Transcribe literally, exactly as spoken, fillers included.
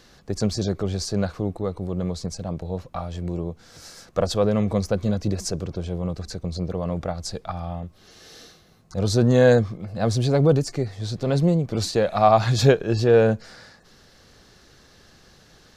Teď jsem si řekl, že si na chvilku jako od nemocnice dám pohov a že budu pracovat jenom konstantně na té desce, protože ono to chce koncentrovanou práci a rozhodně, já myslím, že tak bude vždycky, že se to nezmění prostě a že, že